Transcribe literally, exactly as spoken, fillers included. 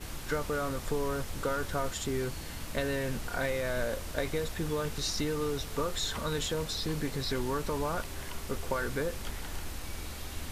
drop it on the floor, guard talks to you, and then I uh, I guess people like to steal those books on the shelves too because they're worth a lot, or quite a bit.